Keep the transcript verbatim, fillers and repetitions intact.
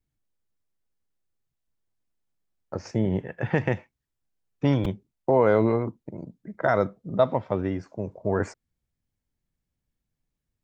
Assim, sim, pô, eu, eu- cara, dá pra fazer isso com, com